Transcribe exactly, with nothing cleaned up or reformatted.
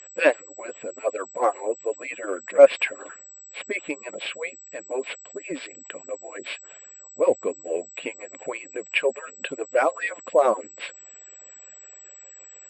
Then, with another bow, the leader addressed her, speaking in a sweet and most pleasing tone of voice. "Welcome, O King and Queen of Children, to the Valley of Clowns.